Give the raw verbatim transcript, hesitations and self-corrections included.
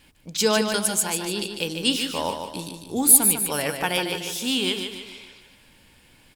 yo entonces ahí elijo y uso mi poder para elegir